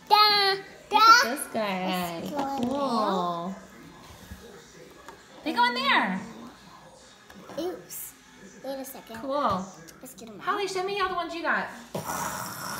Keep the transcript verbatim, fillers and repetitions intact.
Look at this guy. Cool. They go in there. Oops. Wait a second. Cool. Let's get them out. Holly, show me all the ones you got.